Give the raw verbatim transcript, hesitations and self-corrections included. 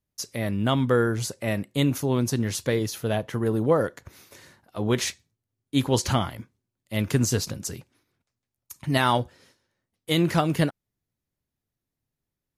and numbers and influence in your space for that to really work, which equals time and consistency. Now, income can